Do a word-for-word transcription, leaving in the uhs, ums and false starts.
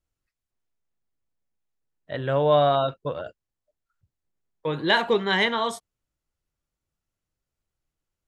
اللي هو ك- لا كنا هنا اصلا.